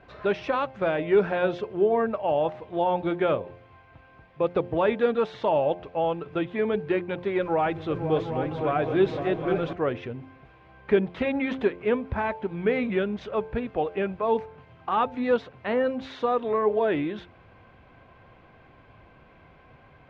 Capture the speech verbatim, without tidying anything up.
The shock value has worn off long ago, but the blatant assault on the human dignity and rights of Muslims by this administration continues to impact millions of people in both obvious and subtler ways